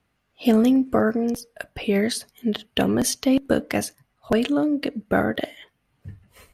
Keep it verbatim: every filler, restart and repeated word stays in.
Hillenburgen appears in the Domesday Book as Hoylungeberde.